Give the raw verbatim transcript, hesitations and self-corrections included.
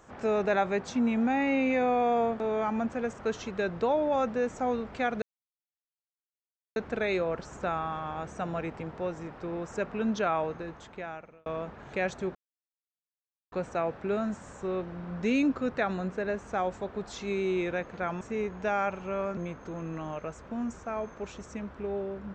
De la vecinii mei am înțeles că și de două de, sau chiar de trei ori s-a, s-a mărit impozitul, se plângeau, deci chiar, chiar știu că s-au plâns. Din câte am înțeles, s-au făcut și reclamații, dar mit un răspuns sau pur și simplu